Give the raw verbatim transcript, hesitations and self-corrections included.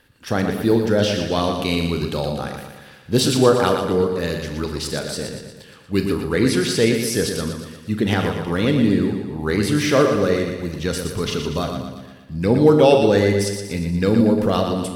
trying to field dress your wild game with a dull knife. This is where Outdoor Edge really steps in. With the razor safe system, you can have a brand new razor sharp blade with just the push of a button. No more dull blades and no more problems